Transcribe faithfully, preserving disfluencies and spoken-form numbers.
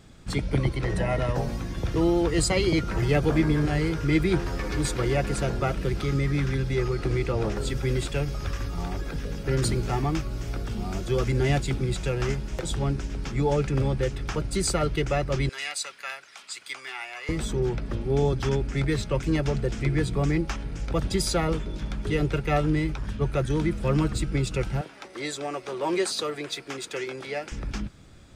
Check करने के लिए जा रहा हूँ। तो ऐसा ही एक भैया को भी मिलना है, मे बी उस भैया के साथ बात करके may be will be able to meet our chief minister Prem Singh Tamang, जो अभी नया चीफ मिनिस्टर है। Just want you all to know that पच्चीस साल के बाद अभी नया सरकार सिक्किम में आया है। सो so, वो जो previous talking about that previous government पच्चीस साल के अंतरकाल में लोग का जो भी फॉर्मर चीफ मिनिस्टर था, he is one of the longest serving chief minister in India.